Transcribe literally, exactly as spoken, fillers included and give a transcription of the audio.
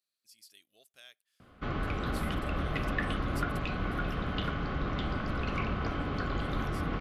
N C State Wolfpack.